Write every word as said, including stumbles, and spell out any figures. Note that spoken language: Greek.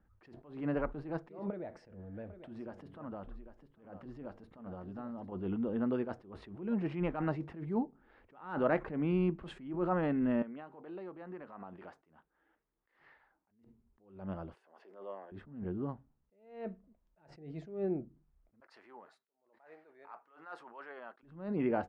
Ξέρεις πώς γίνεται κάποιος δικαστής? Δεν πρέπει να ξέρουμε. Τους δικαστές του ανωτάτου. δεκατρείς δικαστές του ανωτάτου. Ήταν το δικαστικό συμβούλιο και εκείνοι έκαναν ένα interview. Α, τώρα έκρεμει προσφυγή που έκαμε μια κοπέλα η οποία δεν έκαμε δικαστήνα. Πολλά μεγάλο θέμα. Θέλεις να το αναλύσουμε και τούτο? Ας συνεχίσουμε. Να ξεφύγουμε. Απλώς να σου πω και να κλείσουμε. Οι δικαστές